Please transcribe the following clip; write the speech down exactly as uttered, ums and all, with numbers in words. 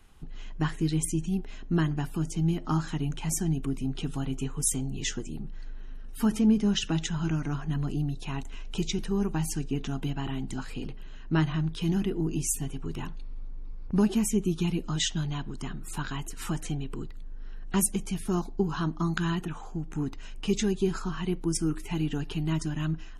وقتی رسیدیم من و فاطمه آخرین کسانی بودیم که وارد حسینیه شدیم. فاطمه داشت بچه ها را راهنمایی می کرد که چطور وسایل را ببرند داخل. من هم کنار او ایستاده بودم. با کس دیگری آشنا نبودم، فقط فاطمه بود. از اتفاق او هم آنقدر خوب بود که جای خواهر بزرگتری را که ندارم